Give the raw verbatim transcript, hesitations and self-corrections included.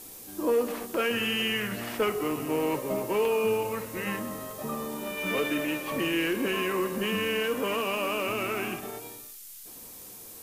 Остаишься гложи, под мечею делай.